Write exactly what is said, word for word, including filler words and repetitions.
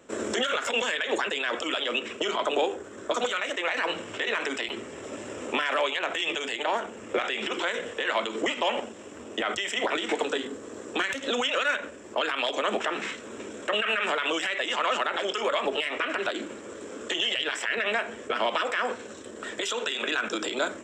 Thứ nhất là không có hề lấy một khoản tiền nào từ lợi nhuận như họ công bố, họ không bao giờ lấy cái tiền lãi ròng để đi làm từ thiện, mà rồi nghĩa là tiền từ thiện đó là tiền trước thuế để rồi họ được quyết toán vào chi phí quản lý của công ty. Mà cái lưu ý nữa đó, họ làm một họ nói một trăm, trong năm năm họ làm mười hai tỷ, họ nói họ đã đầu tư vào đó một nghìn tám trăm tỷ, thì như vậy là khả năng đó là họ báo cáo cái số tiền mà đi làm từ thiện đó